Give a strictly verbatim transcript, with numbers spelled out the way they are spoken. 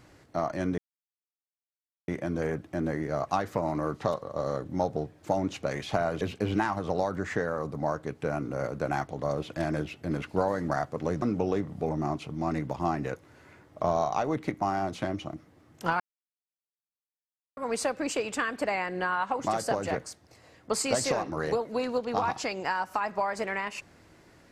uh, in the in the in the uh, iPhone or t uh, mobile phone space has is, is now has a larger share of the market than uh, than Apple does, and is and is growing rapidly. Unbelievable amounts of money behind it. Uh, I would keep my eye on Samsung. All right. We so appreciate your time today on a host my of subjects. Pleasure. We'll see you Thanks soon. A lot, Maria. We'll, we will be uh-huh. watching uh, Five Bars International.